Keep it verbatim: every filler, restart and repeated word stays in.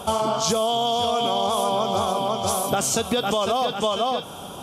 جانانم. دست بیاد بالا بالا.